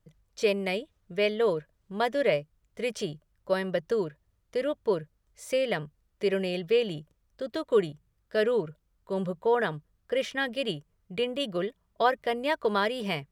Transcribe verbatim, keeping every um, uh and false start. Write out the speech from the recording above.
चेन्नई, वेल्लोर, मदुरै, त्रिची, कोयंबटूर, तिरुप्पुर, सेलम, तिरुनेलवेली, तूतुकुड़ी, करूर, कुंभकोणम, कृष्णागिरी, डिंडीगुल और कन्याकुमारी हैं।